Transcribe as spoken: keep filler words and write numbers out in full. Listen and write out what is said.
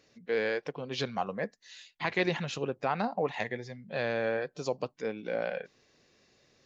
بتكنولوجيا المعلومات. حكى لي احنا الشغل بتاعنا اول حاجه لازم آه، تظبط